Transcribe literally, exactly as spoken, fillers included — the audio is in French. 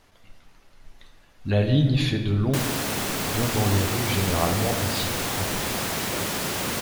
La ligne fait de long, dont dans les rues généralement ainsi coupées.